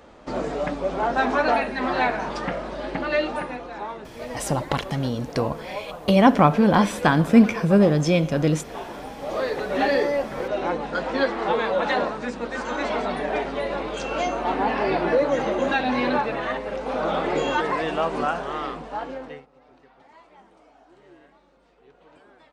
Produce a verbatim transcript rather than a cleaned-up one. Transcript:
Adesso l'appartamento era proprio la stanza in casa della gente. Ho delle...